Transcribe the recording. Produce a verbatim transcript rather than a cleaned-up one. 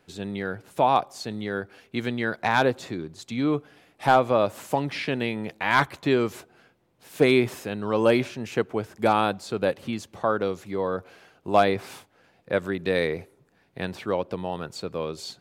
and your thoughts and your even your attitudes? Do you have a functioning, active faith and relationship with God so that He's part of your life every day and throughout the moments of those